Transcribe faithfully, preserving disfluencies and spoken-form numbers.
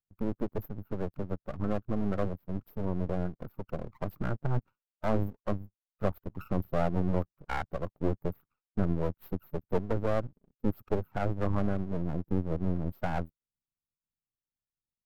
építészeti szövetkezettel hanyatlani, mert az a funkció, amire sokáig használták, az, az drasztikusan felbomlott, átalakult, és nem volt szükség több ezer kisközházra, hanem néhány tíz vagy néhány száz